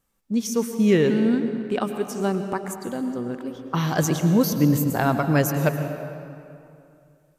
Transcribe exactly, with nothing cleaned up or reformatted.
Nicht so viel. Mhm. Wie oft würdest du sagen, backst du dann so wirklich? Ah, also ich muss mindestens einmal backen, weil es gehört